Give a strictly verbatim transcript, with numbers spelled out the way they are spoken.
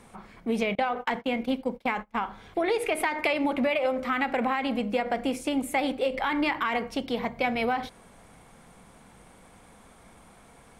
विजय dog अत्यंत ही कुख्यात था। पुलिस के साथ कई मुठभेड़ एवं थाना प्रभारी विद्यापति सिंह सहित एक अन्य आरक्षी की हत्या में वह